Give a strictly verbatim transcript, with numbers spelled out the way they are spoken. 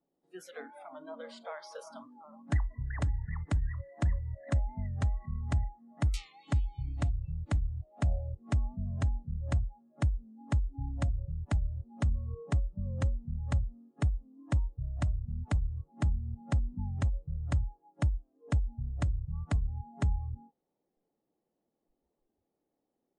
visitor from another star system.